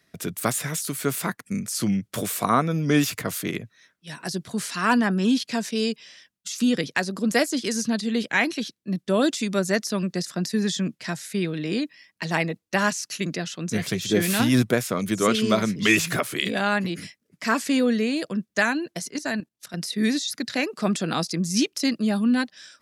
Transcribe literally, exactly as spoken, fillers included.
Was hast du für Fakten zum profanen Milchkaffee? Ja, also profaner Milchkaffee, schwierig. Also grundsätzlich ist es natürlich eigentlich eine deutsche Übersetzung des französischen Café au lait. Alleine das klingt ja schon sehr ja, viel schöner. Sehr viel besser. Und wir Deutschen sehr machen Milchkaffee. Ja, nee. Café au lait und dann, es ist ein französisches Getränk, kommt schon aus dem siebzehnten Jahrhundert